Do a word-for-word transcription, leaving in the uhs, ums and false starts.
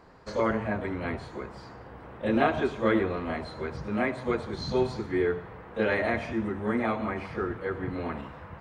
started having night sweats. And not just regular night sweats. The night sweats were so severe that I actually would wring out my shirt every morning.